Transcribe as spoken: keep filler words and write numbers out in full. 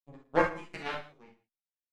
what we can actually